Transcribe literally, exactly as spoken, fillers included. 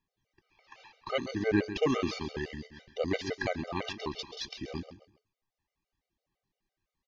Können wir den Tunnel verlegen, damit wir keinen Abstand riskieren?